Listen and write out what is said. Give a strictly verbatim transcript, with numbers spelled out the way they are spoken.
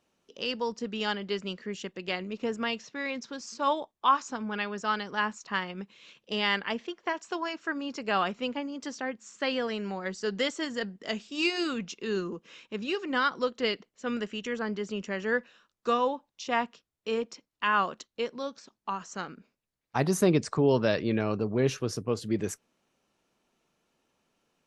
able to be on a Disney cruise ship again because my experience was so awesome when I was on it last time. And I think that's the way for me to go. I think I need to start sailing more. So this is a, a huge ooh. If you've not looked at some of the features on Disney Treasure, go check it out. It looks awesome. I just think it's cool that, you know, the Wish was supposed to be this